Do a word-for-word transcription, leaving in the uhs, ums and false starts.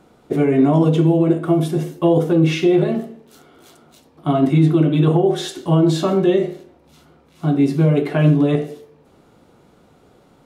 Very knowledgeable when it comes to all things shaving, and he's going to be the host on Sunday, and he's very kindly